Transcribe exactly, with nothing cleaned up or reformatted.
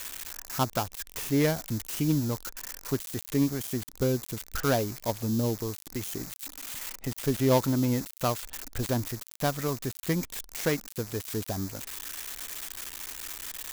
had that clear and keen look which distinguishes birds of prey of the noble species. His physiognomy itself presented several distinct traits of this resemblance.